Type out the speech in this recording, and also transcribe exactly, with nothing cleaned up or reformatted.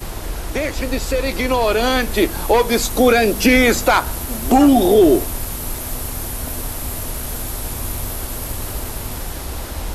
Deixe de ser ignorante, obscurantista, burro.